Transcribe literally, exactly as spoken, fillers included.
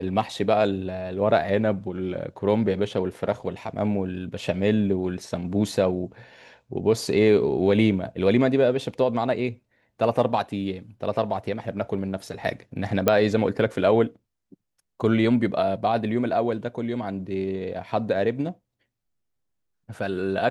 المحشي بقى ال- الورق عنب والكرنب يا باشا، والفراخ والحمام والبشاميل والسمبوسة و... وبص ايه، وليمة. الوليمة دي بقى يا باشا بتقعد معانا ايه، تلات اربع ايام، تلات اربع ايام احنا بناكل من نفس الحاجة. ان احنا بقى ايه، زي ما قلت لك في الاول، كل يوم بيبقى بعد اليوم الاول ده كل يوم عند حد قريبنا. فالاكل